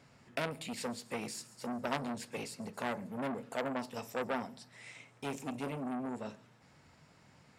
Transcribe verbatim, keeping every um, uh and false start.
empty some space, some bonding space in the carbon. Remember, carbon wants to have four bonds. If we didn't remove a